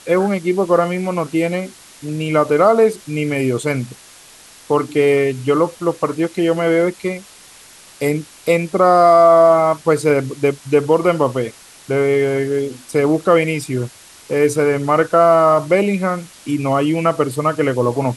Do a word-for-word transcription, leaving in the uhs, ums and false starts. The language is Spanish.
es un equipo que ahora mismo no tiene ni laterales ni mediocentro, porque yo los, los partidos que yo me veo es que en, entra, pues se de, de, desborda Mbappé, de, se busca Vinicius, eh, se desmarca Bellingham y no hay una persona que le coloque unos